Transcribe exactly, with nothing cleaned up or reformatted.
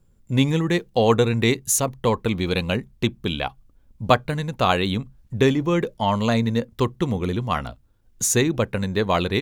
നിങ്ങളുടെ ഓഡറിൻ്റെ സബ്ടോട്ടൽ വിവരങ്ങൾ ടിപ്പില്ല, ബട്ടണിന് താഴെയും ഡെലിവേഡ് ഓൺലൈനിന് തൊട്ടുമുകളിലുമാണ്, സേവ് ബട്ടണിൻ്റെ വളരെ